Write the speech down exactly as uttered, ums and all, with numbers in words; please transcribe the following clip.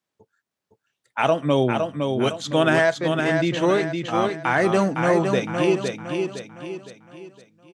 I don't know. I don't know what's going to happen in Detroit. Detroit. I don't know that Gibbs.